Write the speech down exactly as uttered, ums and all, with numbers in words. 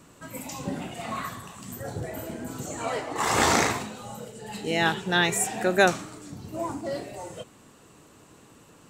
Yeah, nice. Go, go.